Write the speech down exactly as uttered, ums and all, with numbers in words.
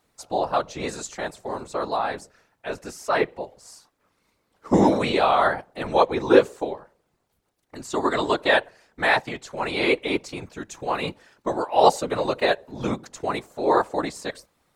how Jesus transforms our lives as disciples, who we are and what we live for. And so we're going to look at Matthew twenty-eight, eighteen through twenty, but we're also going to look at Luke twenty-four, forty-six